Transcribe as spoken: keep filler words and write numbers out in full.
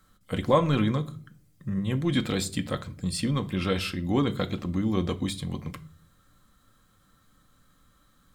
Рекламный рынок не будет расти так интенсивно в ближайшие годы, как это было, допустим, вот, например,